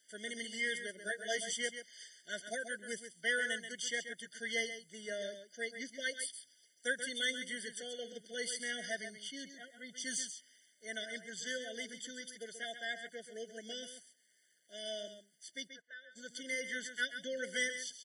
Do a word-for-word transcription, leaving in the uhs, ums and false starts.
For many, many years, we have a great relationship. I've partnered with Barron and Good Shepherd to create the uh, create youth bites. thirteen languages. It's all over the place now, having huge outreaches in uh, in Brazil. I leave in two weeks to go to South Africa for over a month. Um, speak to thousands of teenagers, outdoor events,